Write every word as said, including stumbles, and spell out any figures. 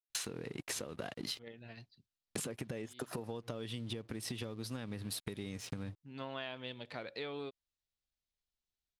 Nossa, velho, que saudade. Verdade. Só que daí, se tu for voltar hoje em dia pra esses jogos, não é a mesma experiência, né? Não é a mesma, cara. Eu...